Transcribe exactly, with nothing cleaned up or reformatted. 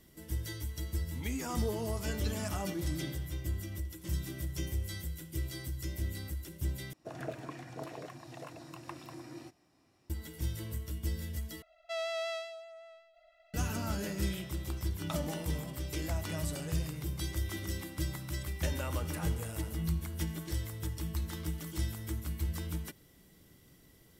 Mi amor, vendré a mí. La haré, amor, y la casaré en la montaña.